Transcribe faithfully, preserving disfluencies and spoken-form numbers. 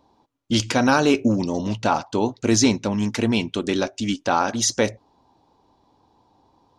Il canale uno mutato presenta un incremento dell'attività rispetto